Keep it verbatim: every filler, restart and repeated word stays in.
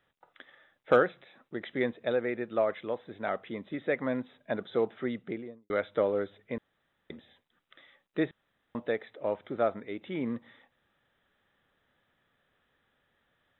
First, we experienced elevated large losses in our P and C segments and absorbed three billion U S dollars in claims. This is in the context of two thousand eighteen,